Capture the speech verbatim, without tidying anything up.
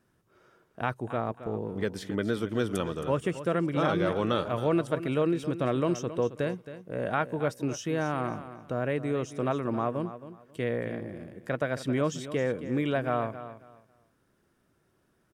Άκουγα από. Για τις χειμερινές δοκιμές μιλάμε τώρα. Όχι, όχι, τώρα μιλάμε. Αγώνα, αγώνα της Βαρκελόνης με τον Αλόνσο τότε. Ε, άκουγα στην ουσία τα radio των άλλων ομάδων και κράταγα σημειώσεις και μίλαγα